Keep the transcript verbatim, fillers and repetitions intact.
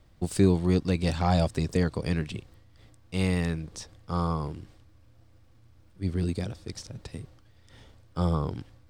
will feel real. They get high off the etherical energy, and um, we really gotta fix that tape. Um,